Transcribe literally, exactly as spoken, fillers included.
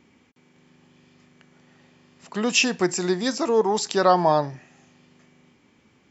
включи по телевизору русский роман